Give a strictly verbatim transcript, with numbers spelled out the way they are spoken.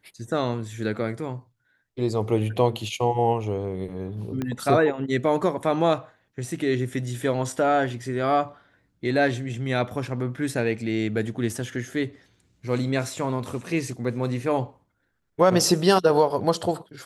C'est ça, hein, je suis d'accord avec toi, hein. Les emplois du temps qui changent, euh, Du travail, forcément. on n'y est pas encore. Enfin, moi, je sais que j'ai fait différents stages, et cetera. Et là, je, je m'y approche un peu plus avec les, bah, du coup, les stages que je fais. Genre l'immersion en entreprise, c'est complètement différent. Ouais, mais Genre, c'est bien d'avoir. Moi, je trouve.